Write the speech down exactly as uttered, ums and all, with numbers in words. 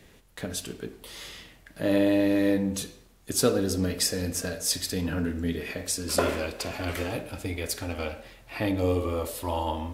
kind of stupid. And it certainly doesn't make sense at sixteen hundred meter hexes either to have that. I think that's kind of a hangover from